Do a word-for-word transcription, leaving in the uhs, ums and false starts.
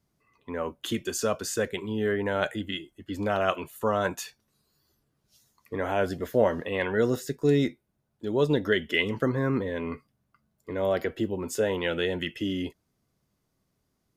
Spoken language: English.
you know, keep this up a second year? You know, if he, if he's not out in front, you know, how does he perform? And realistically, it wasn't a great game from him. And, you know, like people have been saying, you know, the M V P